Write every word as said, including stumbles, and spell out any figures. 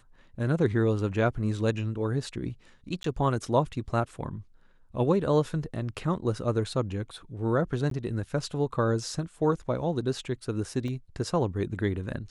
and other heroes of Japanese legend or history, each upon its lofty platform. A white elephant and countless other subjects were represented in the festival cars sent forth by all the districts of the city to celebrate the great event.